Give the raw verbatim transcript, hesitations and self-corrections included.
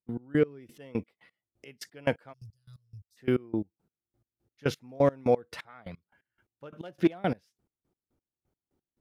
really think it's going to come down to just more and more time. But let's be honest.